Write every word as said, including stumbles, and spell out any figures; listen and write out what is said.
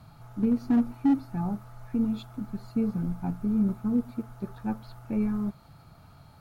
Besant himself finished the season by being voted the club's Player of